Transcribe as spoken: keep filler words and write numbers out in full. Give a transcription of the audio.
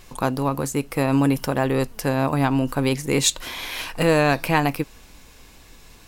dolgozik monitor előtt, olyan munkavégzést kell neki